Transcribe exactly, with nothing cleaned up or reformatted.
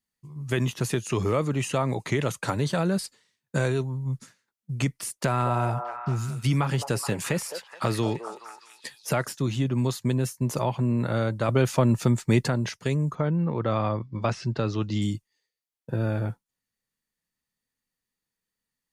wenn ich das jetzt so höre, würde ich sagen, okay, das kann ich alles. Äh, gibt's da, wie mache ich das denn fest? Also sagst du hier, du musst mindestens auch ein äh, Double von fünf Metern springen können? Oder was sind da so die... Äh